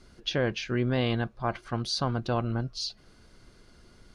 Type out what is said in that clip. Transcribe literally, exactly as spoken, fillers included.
The church remain apart from some adornments.